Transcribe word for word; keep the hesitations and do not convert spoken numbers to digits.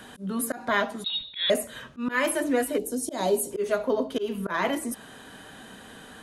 dos sapatos, mas nas minhas redes sociais eu já coloquei várias